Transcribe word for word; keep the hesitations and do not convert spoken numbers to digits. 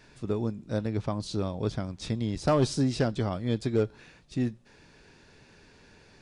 的问呃那个方式啊，我想请你稍微试一下就好，因为这个其实